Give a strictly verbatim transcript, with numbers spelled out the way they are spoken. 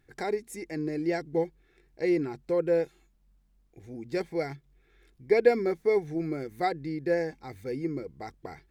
kaɖiti enelia gbɔ eye nàtɔ ɖe ʋudzeƒea. Ge ɖe eme ƒe ʋu me va ɖi ɖe ave yi me bakpa.